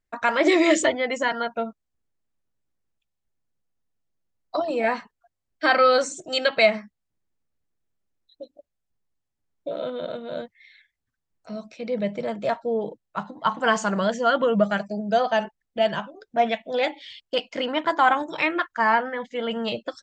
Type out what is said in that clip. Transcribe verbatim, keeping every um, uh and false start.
Makan aja biasanya di sana tuh. Oh iya, harus nginep ya? Heeh. Oke deh, berarti nanti aku aku aku penasaran banget sih soalnya bolu bakar tunggal kan. Dan aku banyak ngeliat kayak krimnya kata orang tuh enak kan, yang fillingnya itu